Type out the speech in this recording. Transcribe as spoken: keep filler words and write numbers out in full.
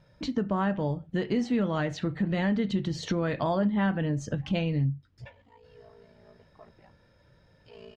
To the Bible, the Israelites were commanded to destroy all inhabitants of Canaan.